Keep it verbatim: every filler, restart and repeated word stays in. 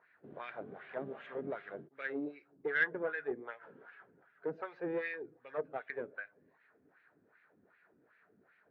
क्या खूबसूरत लग रहा है भाई। इवेंट वाले दिन ना कसम से ये बंदा थक जाता है।